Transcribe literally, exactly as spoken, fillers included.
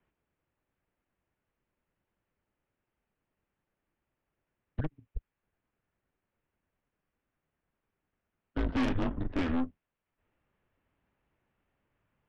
Entendo, entendo.